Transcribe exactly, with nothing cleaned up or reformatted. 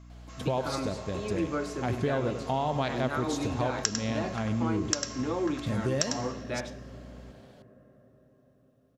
twelfth step that day. I failed at all my efforts to help the man I knew. And then?